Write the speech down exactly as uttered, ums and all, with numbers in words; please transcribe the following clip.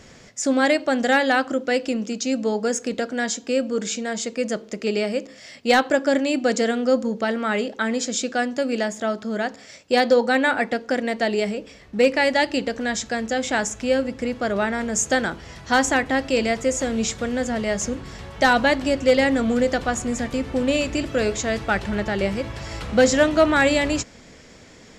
सुमारे पंधरा लाख रुपये किमतीची बोगस कीटकनाशके, बुरशीनाशके जप्त केली आहेत। या प्रकरणी बजरंग भूपाल माळी आणि शशिकांत विलासराव थोरात या दोघांना अटक करण्यात आली आहे। बेकायदा कीटकनाशकांचा शासकीय विक्री परवाना नसताना हा साठा केल्याचे निष्पन्न झाले असून ताब्यात घेतलेल्या नमुने तपासणीसाठी पुणे येथील प्रयोगशाळेत पाठवण्यात आले आहेत। बजरंग माळी आणि